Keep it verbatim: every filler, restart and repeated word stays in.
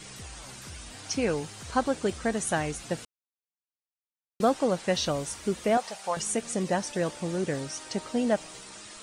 two. Publicly criticize the local officials who failed to force six industrial polluters to clean up